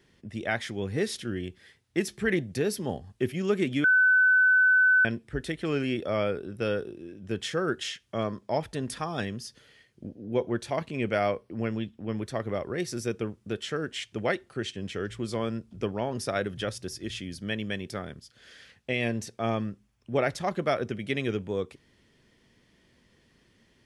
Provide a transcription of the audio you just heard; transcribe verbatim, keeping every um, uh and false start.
the actual history, it's pretty dismal. If you look at U S and particularly uh, the the church, um, oftentimes what we're talking about when we when we talk about race is that the the church, the white Christian church, was on the wrong side of justice issues many, many times. And um, what I talk about at the beginning of the book